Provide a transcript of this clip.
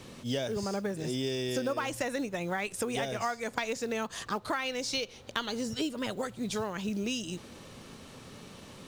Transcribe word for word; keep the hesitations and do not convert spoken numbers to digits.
Yes. We're gonna mind our business. Yeah. So nobody says anything, right? So we yes. have to argue and fight this and now. I'm crying and shit. I'm like, just leave him at work, you drawing. He leave.